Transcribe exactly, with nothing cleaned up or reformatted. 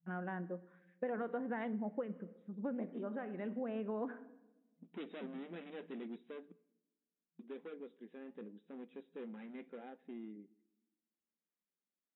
están hablando, pero no todos están en el mismo cuento, pues metidos ahí en el juego. Pues al menos imagínate, le gusta de juegos, precisamente le gusta mucho esto de Minecraft y